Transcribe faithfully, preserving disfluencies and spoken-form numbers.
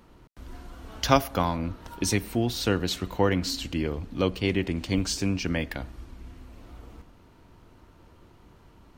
Tuff Gong is a full-service recording studio located in Kingston, Jamaica.